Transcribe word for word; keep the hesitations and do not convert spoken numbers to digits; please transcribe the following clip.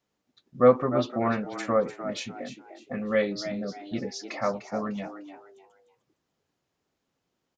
Roper was born in Detroit, Michigan, and raised in Milpitas, California.